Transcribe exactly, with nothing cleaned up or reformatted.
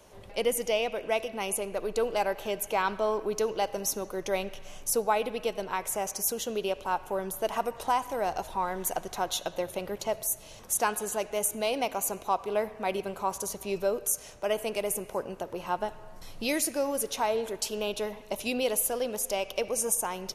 It is a day about recognising that we don't let our kids gamble, we don't let them smoke or drink, so why do we give them access to social media platforms that have a plethora of harms at the touch of their fingertips? Stances like this may make us unpopular, might even cost us a few votes, but I think it is important that we have it. Years ago, as a child or teenager, if you made a silly mistake, it was assigned